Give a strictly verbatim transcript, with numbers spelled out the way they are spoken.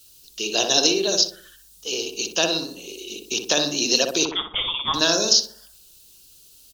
de ganaderas eh, están, eh, están y de la pesca,